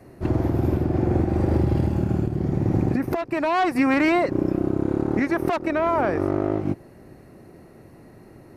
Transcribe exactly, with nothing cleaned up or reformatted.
Use your fucking eyes, you idiot! Use your fucking eyes!